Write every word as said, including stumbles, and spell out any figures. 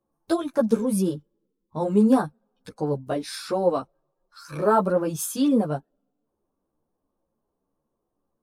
только друзей. А у меня, такого большого, храброго и сильного,